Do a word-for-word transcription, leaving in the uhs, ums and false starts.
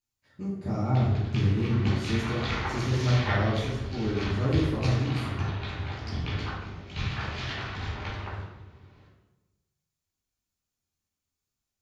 Um carro, prêmio, cesta cesta de Natal, essas coisas. Já ouviu falar nisso?